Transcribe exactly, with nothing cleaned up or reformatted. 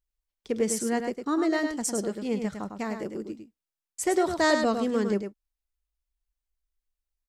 که به صورت کاملا تصادفی انتخاب کرده بودی. سه دختر باقی مانده بود.